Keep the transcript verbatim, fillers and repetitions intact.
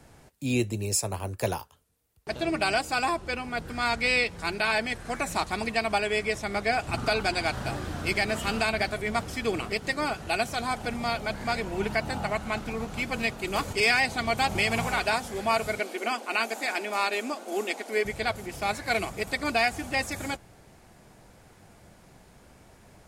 ඊයේ දිනේ සඳහන් කළා. ඇත්තටම ඩලස් සලහප්පෙරුම් මැතිතුමාගේ කණ්ඩායමේ කොටසක් සමග ජන බලවේගයේ සමග අත්වල් බැඳගත්තා. ඒ කියන්නේ සංධානගත වීමක් සිදු වුණා. ඒත් එක්ක ඩලස් සලහප්පෙරුම් මැතිතුමාගේ මූලිකත්වයෙන් තවත් මන්ත්‍රීවරු කීප දෙනෙක් ඉන්නවා. ඒ අය සමගත් මේ වෙනකොට අදහස් වමාරු කරගෙන තිබෙනවා. අනාගතයේ අනිවාර්යයෙන්ම ඔවුන් එකතු වෙවි කියලා අපි විශ්වාස කරනවා. ඒත් එක්කම දයාසිරි ජයසේකර